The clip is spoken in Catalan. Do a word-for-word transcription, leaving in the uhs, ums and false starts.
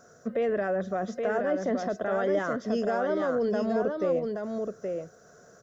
Pedra desbastada i sense treballar, lligada amb abundant morter.